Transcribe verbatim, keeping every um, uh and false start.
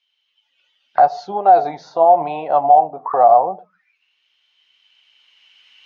As soon as he saw me among the crowd